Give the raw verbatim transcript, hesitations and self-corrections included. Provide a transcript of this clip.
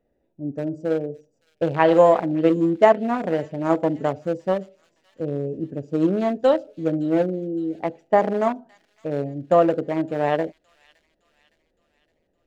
Entonces, es algo a nivel interno relacionado con procesos eh, y procedimientos, y a nivel externo, eh, todo lo que tenga que ver